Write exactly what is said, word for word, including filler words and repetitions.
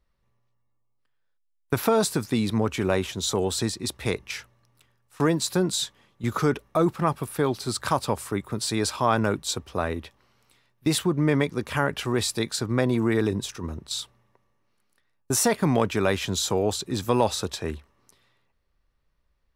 The first of these modulation sources is pitch. For instance, you could open up a filter's cutoff frequency as higher notes are played. This would mimic the characteristics of many real instruments. The second modulation source is velocity.